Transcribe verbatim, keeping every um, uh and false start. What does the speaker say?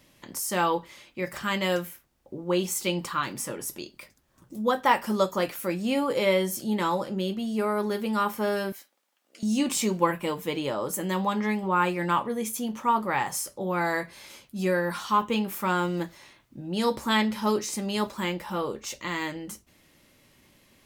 And so you're kind of wasting time, so to speak. What that could look like for you is, you know, maybe you're living off of YouTube workout videos and then wondering why you're not really seeing progress, or you're hopping from meal plan coach to meal plan coach and